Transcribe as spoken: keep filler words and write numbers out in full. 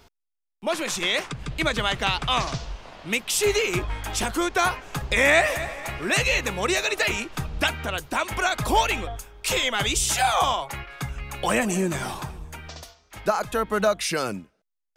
もしもし、今ジャマイカ、うん、ミキシーディー、着歌、えー、レゲエで盛り上がりたい？だったらダンプラーコーリング、決まりっしょ。親に言うなよ。ドクター Production